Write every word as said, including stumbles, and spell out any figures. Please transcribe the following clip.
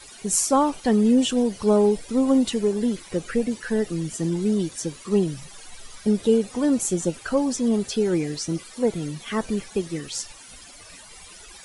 The soft, unusual glow threw into relief the pretty curtains and wreaths of green, and gave glimpses of cozy interiors and flitting, happy figures.